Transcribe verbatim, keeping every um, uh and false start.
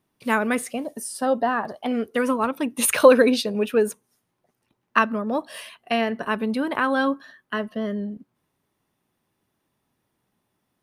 now, and my skin is so bad, and there was a lot of, like, discoloration, which was abnormal, and but I've been doing aloe, I've been